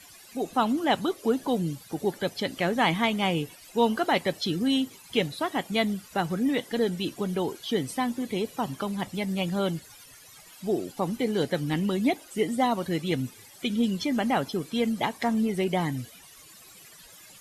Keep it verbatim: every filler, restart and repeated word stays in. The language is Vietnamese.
Vụ phóng là bước cuối cùng của cuộc tập trận kéo dài hai ngày, gồm các bài tập chỉ huy, kiểm soát hạt nhân và huấn luyện các đơn vị quân đội chuyển sang tư thế phản công hạt nhân nhanh hơn. Vụ phóng tên lửa tầm ngắn mới nhất diễn ra vào thời điểm tình hình trên bán đảo Triều Tiên đã căng như dây đàn.